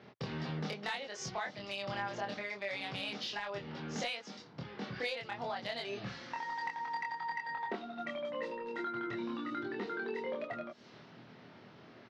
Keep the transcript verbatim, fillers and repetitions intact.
ignited a spark in me when I was at a very, very young age, and I would say it's created my whole identity.